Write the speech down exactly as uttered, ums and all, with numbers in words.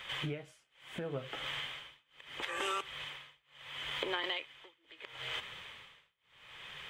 Yes, Philip. nine eight.